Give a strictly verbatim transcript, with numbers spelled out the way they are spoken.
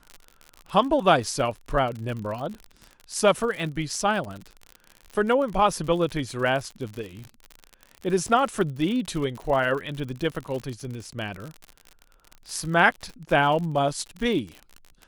Humble thyself, proud Nimrod. Suffer and be silent, for no impossibilities are asked of thee. It is not for thee to inquire into the difficulties in this matter. Smacked thou must be.